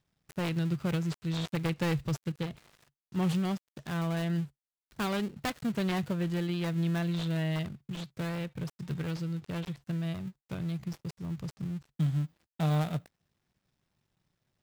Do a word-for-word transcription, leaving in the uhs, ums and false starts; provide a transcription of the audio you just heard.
sa jednoducho rozišli, že tak aj to je v podstate možnosť, ale, ale tak sme to nejako vedeli a vnímali, že, že to je proste dobré rozhodnutie a že chceme to nejakým spôsobom posunúť. Uh-huh. A